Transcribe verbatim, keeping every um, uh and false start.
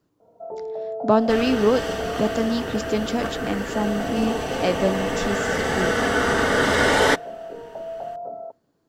Boundary Road, Bethany Christian Church and Seventh-day Adventist School.